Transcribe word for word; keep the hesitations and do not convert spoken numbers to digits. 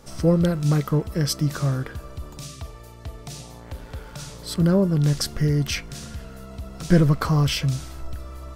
Format micro S D card. So now on the next page, a bit of a caution.